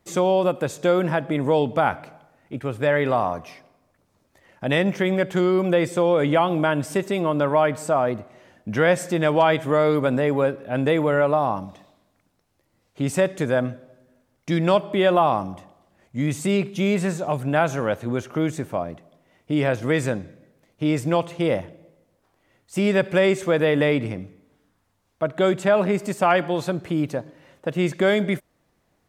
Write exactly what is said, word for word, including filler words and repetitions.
saw that the stone had been rolled back. It was very large. And entering the tomb, they saw a young man sitting on the right side, dressed in a white robe, and they were and they were alarmed. He said to them, "Do not be alarmed. You seek Jesus of Nazareth, who was crucified. He has risen. He is not here. See the place where they laid him. But go tell his disciples and Peter that he is going before